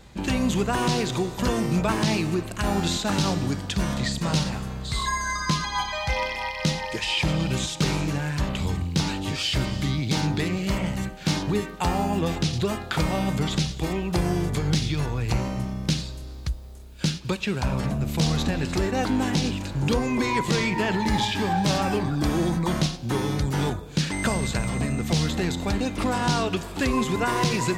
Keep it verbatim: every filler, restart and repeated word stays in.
Things with eyes go floating by without a sound, with toothy smiles. You should have stayed at home. You should be in bed with all of the covers pulled over your head. But you're out in the forest and it's late at night. Don't be afraid, at least you're not alone. No, no, no. Cause out in the forest there's quite a crowd of things with eyes that